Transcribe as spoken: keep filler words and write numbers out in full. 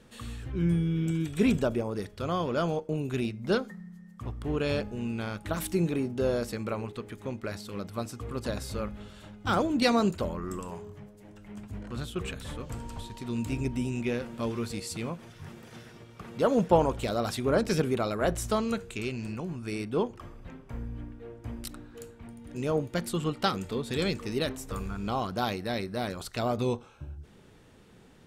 Uh, grid abbiamo detto, no? Volevamo un grid, oppure un crafting grid, sembra molto più complesso con l'advanced processor. Ah, un diamantollo. Cos'è successo? Ho sentito un ding ding paurosissimo. Diamo un po' un'occhiata. Allora, sicuramente servirà la redstone, che non vedo. Ne ho un pezzo soltanto? Seriamente di redstone? No, dai, dai, dai, ho scavato